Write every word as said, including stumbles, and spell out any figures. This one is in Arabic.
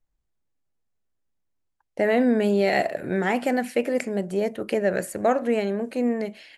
تمام، هي معاك انا في فكرة الماديات وكده، بس برضو يعني ممكن